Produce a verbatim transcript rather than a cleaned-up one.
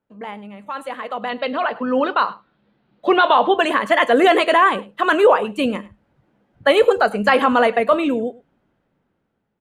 แบรนด์ยังไงความเสียหายต่อแบรนด์เป็นเท่าไหร่คุณรู้หรือเปล่าคุณมาบอกผู้บริหารฉันอาจจะเลื่อนให้ก็ได้ถ้ามันไม่ไหวจริงๆอ่ะแต่นี่คุณตัดสินใจทำอะไรไปก็ไม่รู้